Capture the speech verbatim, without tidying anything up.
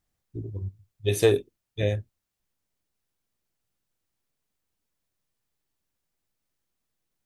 Esse é, é,